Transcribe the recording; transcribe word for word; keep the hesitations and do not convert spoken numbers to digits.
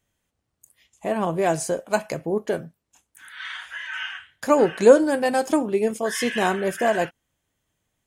Här har vi alltså rackarporten. Kråklunden, den har troligen fått sitt namn efter alla